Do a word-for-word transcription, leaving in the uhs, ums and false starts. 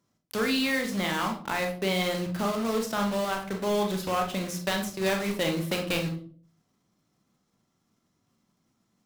three years now, I've been co-host on Bowl After Bowl, just watching Spence do everything, thinking,